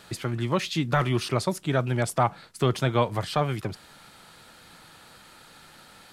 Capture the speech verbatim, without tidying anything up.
i Sprawiedliwości, Dariusz Lasocki, radny miasta stołecznego Warszawy. Witam.